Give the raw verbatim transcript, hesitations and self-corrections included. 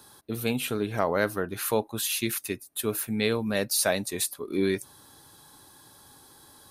Eventually, however, the focus shifted to a female mad scientist with